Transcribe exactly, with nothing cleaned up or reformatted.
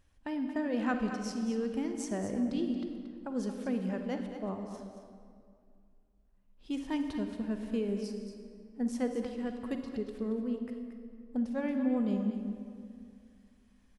I am very happy to see you again, sir, indeed. I was afraid you had left Bath. He thanked her for her fears, and said that he had quitted it for a week, on the very morning